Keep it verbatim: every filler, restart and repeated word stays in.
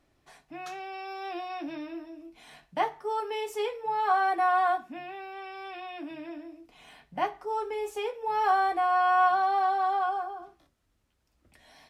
Bakomeze mwana, bakomeze mwana,